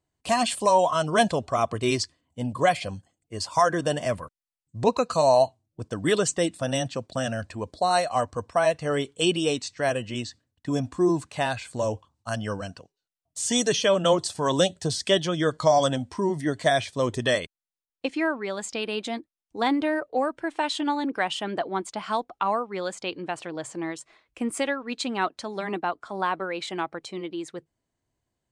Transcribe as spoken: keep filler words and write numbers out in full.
Cash flow on rental properties in Gresham is harder than ever. Book a call with the Real Estate Financial Planner to apply our proprietary eighty-eight strategies to improve cash flow on your rental. See the show notes for a link to schedule your call and improve your cash flow today. If you're a real estate agent, lender, or professional in Gresham that wants to help our real estate investor listeners, consider reaching out to learn about collaboration opportunities with